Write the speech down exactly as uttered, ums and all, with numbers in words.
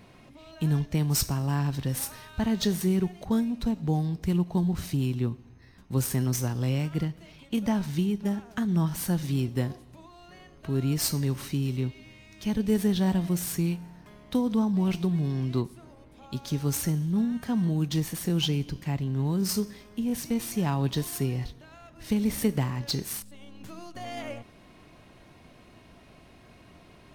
E não temos palavras para dizer o quanto é bom tê-lo como filho. Você nos alegra e dá vida à nossa vida. Por isso, meu filho, quero desejar a você todo o amor do mundo e que você nunca mude esse seu jeito carinhoso e especial de ser. Felicidades!